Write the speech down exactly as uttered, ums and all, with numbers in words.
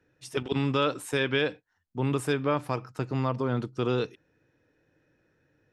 İşte bunun da sebebi bunun da sebebi ben farklı takımlarda oynadıkları